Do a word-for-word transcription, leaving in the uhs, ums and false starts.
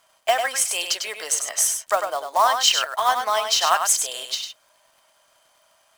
every stage of your business, from the launch your online shop stage